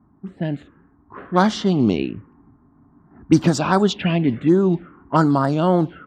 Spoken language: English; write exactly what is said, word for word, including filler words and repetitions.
sense, crushing me because I was trying to do on my own